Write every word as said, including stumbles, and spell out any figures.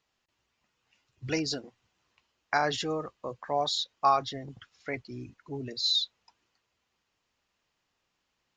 Blazon: Azure a cross argent fretty gules.